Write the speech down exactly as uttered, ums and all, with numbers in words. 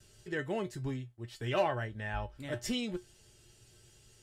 they're going to be, which they are right now, yeah. a team with